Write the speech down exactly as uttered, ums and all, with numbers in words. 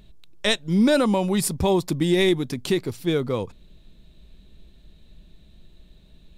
At minimum, we're supposed to be able to kick a field goal.